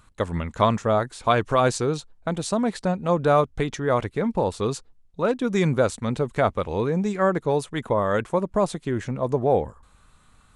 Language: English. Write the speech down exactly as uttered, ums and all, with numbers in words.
Government contracts, high prices, and to some extent no doubt patriotic impulses led to the investment of capital in the articles required for the prosecution of the war.